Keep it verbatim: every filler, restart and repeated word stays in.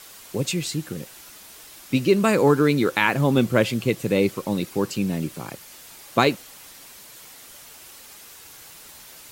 What's your secret? Begin by ordering your at-home impression kit today for only fourteen ninety-five. Bye.